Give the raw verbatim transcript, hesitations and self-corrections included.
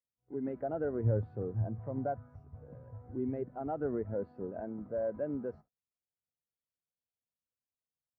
We make another rehearsal, and from that uh, we made another rehearsal, and uh, then the